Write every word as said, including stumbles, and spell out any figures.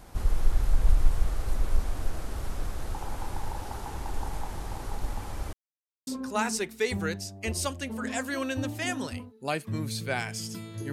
Classic favorites, and something for everyone in the family. Life moves fast. You're